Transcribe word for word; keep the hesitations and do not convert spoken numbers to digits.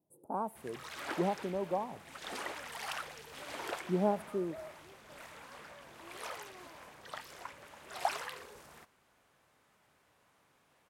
passage, you have to know God. You have to